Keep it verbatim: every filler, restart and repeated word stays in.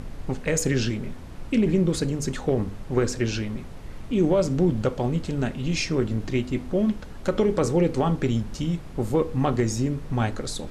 в S-режиме или Windows одиннадцать Home в S-режиме. И у вас будет дополнительно еще один третий пункт, который позволит вам перейти в магазин Microsoft.